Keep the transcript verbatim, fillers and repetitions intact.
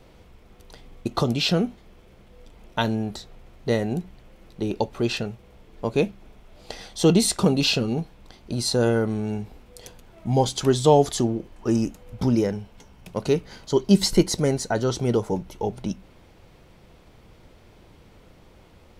a condition and then the operation. Okay, so this condition is um must resolve to a boolean. Okay, so if statements are just made up of, of the